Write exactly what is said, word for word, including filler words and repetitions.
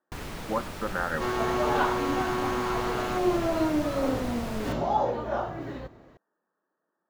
What's the matter with you?